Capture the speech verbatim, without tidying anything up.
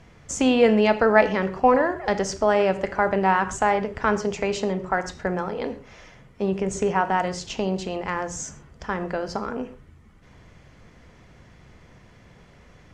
See in the upper right-hand corner a display of the carbon dioxide concentration in parts per million. And you can see how that is changing as time goes on.